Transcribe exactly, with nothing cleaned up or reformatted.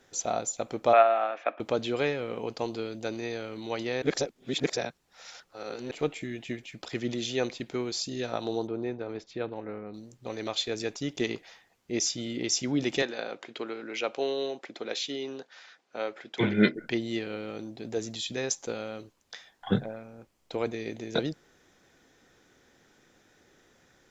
Ça, ça peut pas, ça peut pas durer euh, autant de- d'années euh, moyennes. Le clair, oui, le clair. Euh, tu vois, tu, tu, tu privilégies un petit peu aussi à un moment donné d'investir dans le, dans les marchés asiatiques et, et si, et si oui, lesquels? Euh, Plutôt le, le Japon, plutôt la Chine, euh, plutôt les Mhm. pays euh, de- d'Asie du Sud-Est. Euh, Ouais. euh, t'aurais des, des avis?